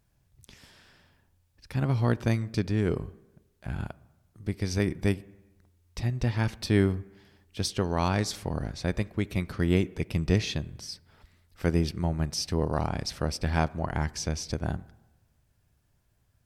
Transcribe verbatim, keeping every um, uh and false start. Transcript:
It's kind of a hard thing to do uh, because they, they tend to have to just arise for us. I think we can create the conditions for these moments to arise, for us to have more access to them.